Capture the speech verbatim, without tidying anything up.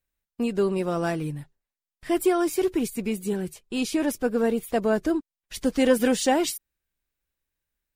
— недоумевала Алина. «Хотела сюрприз тебе сделать и еще раз поговорить с тобой о том, что ты разрушаешь